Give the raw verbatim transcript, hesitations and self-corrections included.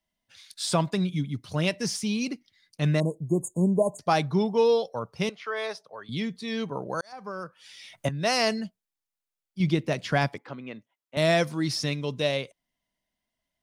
something you, you plant the seed and then it gets indexed by Google or Pinterest or YouTube or wherever. And then you get that traffic coming in every single day.